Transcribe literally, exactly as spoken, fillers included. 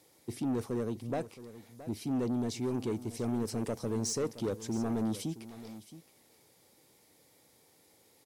Le film de Frédéric Bach, le film d'animation qui a été fait en mille neuf cent quatre-vingt-sept, qui est absolument magnifique.